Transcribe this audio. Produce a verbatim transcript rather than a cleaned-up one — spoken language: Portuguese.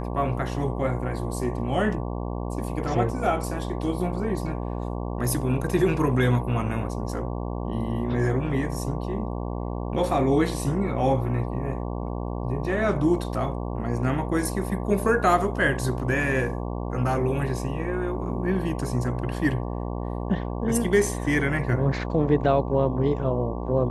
tipo, um cachorro corre atrás de você e te morde, você fica traumatizado, você acha que todos vão fazer isso, né? Mas, tipo, nunca teve um problema com um anão, assim, sabe? E, mas era um medo, assim, que... Como eu falo, hoje, assim, óbvio, né? Que, né? A gente já é adulto e tal, mas não é uma coisa que eu fico confortável perto. Se eu puder andar longe, assim, eu, eu, eu evito, assim, sabe? Eu prefiro. Mas que besteira, né, cara? Vamos convidar algum, ami algum